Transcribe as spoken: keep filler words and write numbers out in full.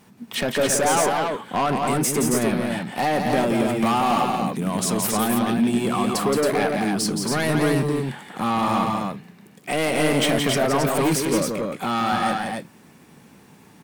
Check us out on Instagram at Belly of Bob. You can also find me on Twitter at Lewis Brandon. Uh, and, and check us out on Facebook uh, at